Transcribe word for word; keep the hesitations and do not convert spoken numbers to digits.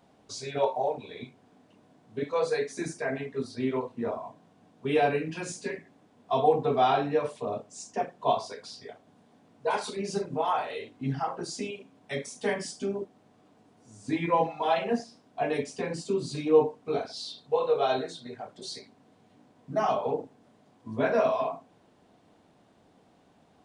zero only, because x is tending to zero here, we are interested about the value of uh, step cos x here. That's the reason why you have to see x tends to zero minus and x tends to zero plus. Both the values we have to see. Now, whether